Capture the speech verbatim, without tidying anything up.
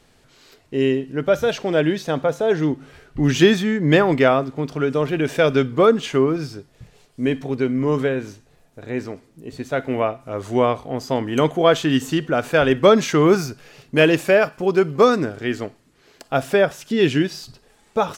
Et le passage qu'on a lu, c'est un passage où, où Jésus met en garde contre le danger de faire de bonnes choses, mais pour de mauvaises raisons. Et c'est ça qu'on va voir ensemble. Il encourage ses disciples à faire les bonnes choses, mais à les faire pour de bonnes raisons. À faire ce qui est juste parce